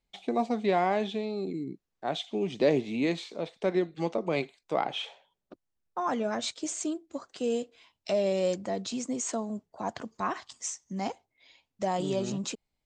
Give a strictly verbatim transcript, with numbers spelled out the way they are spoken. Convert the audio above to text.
Acho que nossa viagem, acho que uns dez dias, acho que estaria de bom tamanho. O que tu acha? Olha, eu acho que sim, porque eh, da Disney são quatro parques, né? Daí a Uhum. gente